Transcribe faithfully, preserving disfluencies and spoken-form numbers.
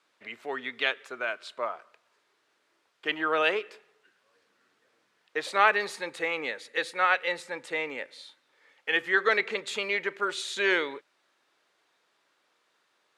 before you get to that spot. Can you relate? It's not instantaneous. It's not instantaneous. And if you're going to continue to pursue